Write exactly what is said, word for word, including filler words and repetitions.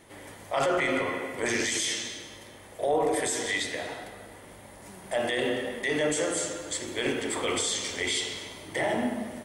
Other people very rich, all the facilities there. And then they themselves, it's a very difficult situation. Then